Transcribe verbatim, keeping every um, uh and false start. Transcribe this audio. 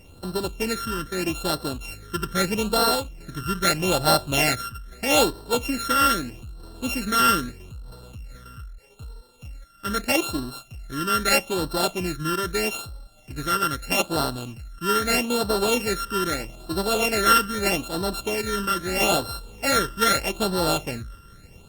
I'm gonna finish you in thirty seconds. Did the president die? Because you've got me at half mast. Hey, what's your sign? This is mine. I'm a Pisces. Are you named after a Japanese noodle dish? Because I want a top ramen. You remind me of a Razor scooter. Because I want to ride you once and then stay you in my garage. Oh, yeah, I come here often.